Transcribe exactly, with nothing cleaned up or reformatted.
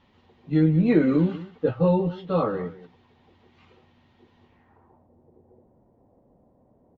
You knew the whole story.